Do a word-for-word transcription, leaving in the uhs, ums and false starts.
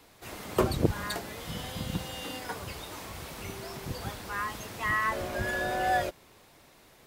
ปลาปลาจานเลย